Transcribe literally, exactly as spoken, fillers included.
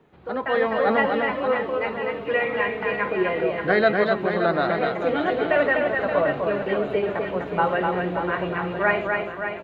Ano po yung, ano, ano, ano? Nag-clear na, hindi na ko yelo. Dahilan po sa pusula na? Sinunod ko talaga sa post, yung basic, tapos bawal naman pamahin ng rice.